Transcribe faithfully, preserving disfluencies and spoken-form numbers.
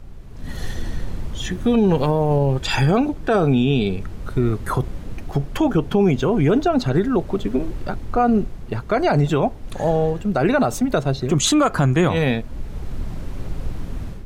지금 어, 자유한국당이 그 교, 국토교통위죠 위원장 자리를 놓고 지금 약간 약간이 아니죠. 어, 좀 난리가 났습니다, 사실. 좀 심각한데요. 예.